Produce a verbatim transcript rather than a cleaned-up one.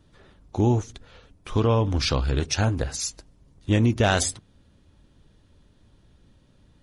گفت تو را مشاهره چند است؟ یعنی دست